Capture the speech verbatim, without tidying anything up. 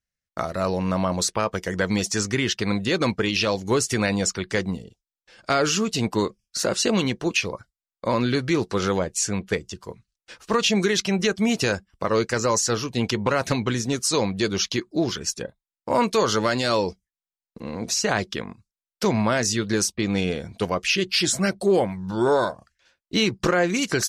Орал он на маму с папой, когда вместе с Гришкиным дедом приезжал в гости на несколько дней. А Жутеньку совсем и не пучило. Он любил пожевать синтетику. Впрочем, Гришкин дед Митя порой казался Жутеньке братом-близнецом дедушки Ужастя. Он тоже вонял всяким. То мазью для спины, то вообще чесноком. Бра! И правительство